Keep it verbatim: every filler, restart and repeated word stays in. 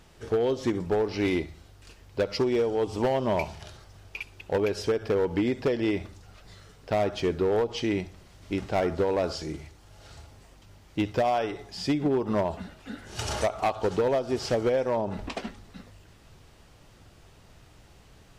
poziv Božji, da čuje ovo zvono ove svete obitelji, taj će doći i taj dolazi. I taj sigurno, ako dolazi sa verom,